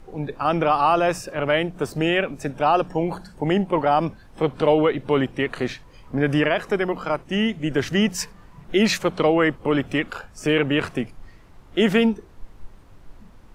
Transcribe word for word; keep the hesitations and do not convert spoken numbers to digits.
und anderer Anlässe erwähnt, dass mir ein zentraler Punkt von meinem Programm Vertrauen in die Politik ist. In einer direkten Demokratie wie der Schweiz ist Vertrauen in die Politik sehr wichtig. Ich finde,